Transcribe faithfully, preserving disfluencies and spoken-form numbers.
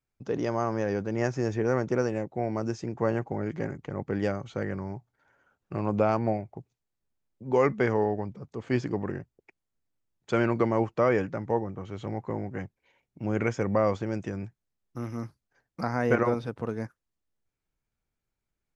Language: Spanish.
Tenía, mano, mira, yo tenía, sin decirte mentira, tenía como más de cinco años con él que, que no peleaba, o sea, que no, no nos dábamos co- golpes o contacto físico, porque o sea, a mí nunca me ha gustado y a él tampoco, entonces somos como que muy reservados, ¿sí me entiendes? Ujú. Ajá, y Pero, entonces, ¿por qué?